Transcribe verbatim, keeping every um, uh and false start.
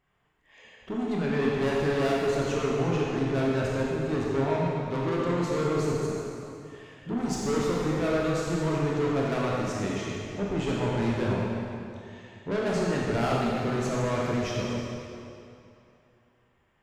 Tu vidíme, milí priatelia, ako sa človek môže pripraviť na stretnutie s Bohom dobrotou svojho srdca. Druhý spôsob pripravenosti môže byť trocha dramatickejší. Opíšem ho príbehom. Voľa sa ten právnik, ktorý sa volá Krištof.